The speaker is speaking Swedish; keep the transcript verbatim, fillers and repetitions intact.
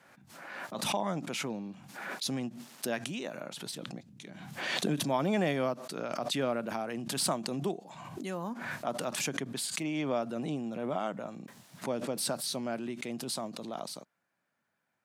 Att ha en person som inte agerar speciellt mycket. Utmaningen är ju att, att göra det här intressant ändå. Ja. Att, att försöka beskriva den inre världen på ett, på ett sätt som är lika intressant att läsa.